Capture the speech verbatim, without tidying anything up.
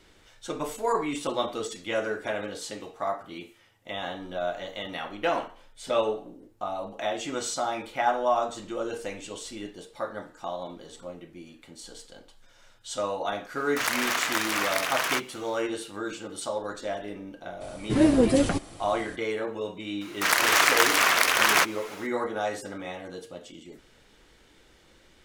So before we used to lump those together kind of in a single property, and, uh, and now we don't. So uh, as you assign catalogs and do other things, you'll see that this part number column is going to be consistent. So I encourage you to uh, update to the latest version of the SOLIDWORKS add-in uh, immediately. All your data will be is safe and will be reorganized in a manner that's much easier.